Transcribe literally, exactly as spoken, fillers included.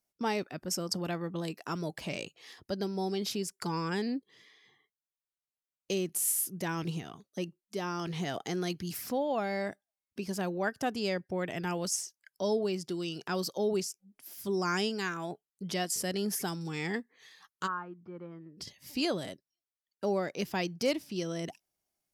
my episodes or whatever, but like I'm okay. But the moment she's gone, it's downhill, like downhill. And like before, because I worked at the airport and I was always doing, I was always flying out, jet setting somewhere, I didn't feel it. Or if I did feel it,